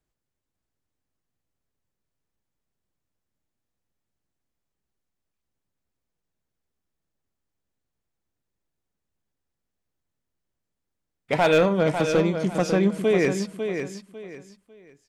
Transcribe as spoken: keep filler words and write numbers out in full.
Caramba, passarinho, que passarinho foi esse? Foi esse? Foi esse?